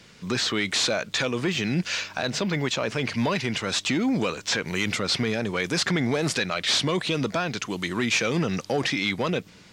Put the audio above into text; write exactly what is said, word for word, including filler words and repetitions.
This week's uh, television, and something which I think might interest you, well, it certainly interests me anyway. This coming Wednesday night, Smokey and the Bandit will be reshown on O T E one at